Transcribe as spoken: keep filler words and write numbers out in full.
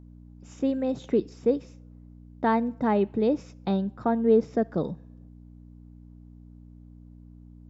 Simei Street Six Tan Tye Place and Conway Circle